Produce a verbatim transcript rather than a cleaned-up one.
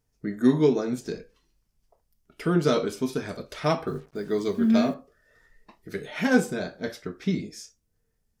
We Google lensed it. Turns out it's supposed to have a topper that goes over mm-hmm. top. If it has that extra piece,